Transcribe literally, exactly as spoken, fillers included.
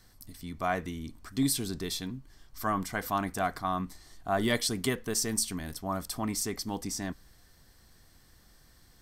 If you buy the Producer's Edition from Triphonic dot com, uh, you actually get this instrument. It's one of twenty-six multi-sam